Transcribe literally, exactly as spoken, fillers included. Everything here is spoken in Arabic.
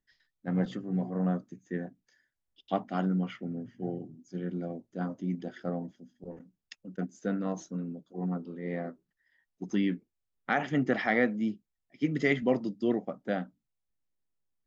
لما تشوف المكرونة بتتسلق، حط عليه المشروم من فوق موتزاريلا وبتاع، وتيجي تدخلهم في الفرن، وانت بتستنى اصلا المكرونة اللي هي تطيب. عارف انت الحاجات دي اكيد بتعيش برضو الدور وقتها.